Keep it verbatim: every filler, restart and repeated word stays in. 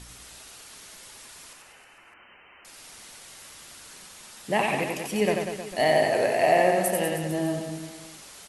لا حاجات كتيرة. آه آه مثلا